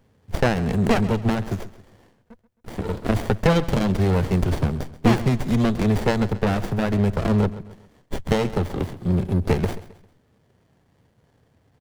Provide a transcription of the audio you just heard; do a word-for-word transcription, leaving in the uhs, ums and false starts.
zijn. En, ja. en dat maakt het als vertelkrant heel erg interessant. Je hoeft niet iemand in een scène te plaatsen waar die met de ander spreekt of, of een telefoon.